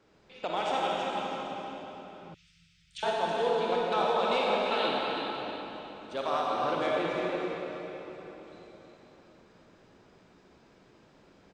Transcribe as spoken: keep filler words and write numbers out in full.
तमाशा बन चुका। चाहे कमजोर की घटना हो, अनेक घटनाएं जब आप घर बैठे थे